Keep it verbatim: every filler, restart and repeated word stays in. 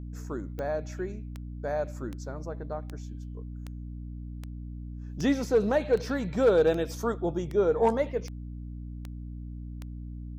fruit. Bad tree, bad fruit. Sounds like a Doctor Seuss book. Jesus says, make a tree good and its fruit will be good. Or make a tree